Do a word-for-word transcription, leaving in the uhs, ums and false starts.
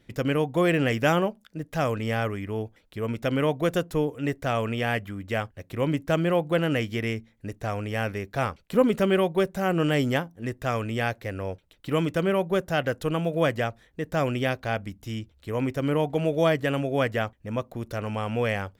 Kilomita mĩrongo ĩrĩ na ithano nĩ taũni ya Ruiru, kilomita mĩrongo ĩtatũ nĩ taũni ya Juja na kilomita mĩrongo ĩna na igĩrĩ nĩ taũni ya Thika. Kilomita mĩrongo ĩtano na inya nĩ taũni ya Keno. Kilomita mĩrongo ĩtandatũ na mũgwanja nĩ taũni ya Kabiti. Kilomita mĩrongo mũgwanja na mũgwanja nĩ makutano ma Mwea.